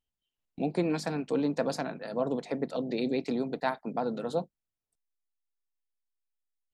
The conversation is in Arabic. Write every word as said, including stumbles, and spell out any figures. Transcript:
ممكن مثلا تقول لي انت مثلا برضو بتحب تقضي ايه بقيه اليوم بتاعك من بعد الدراسه؟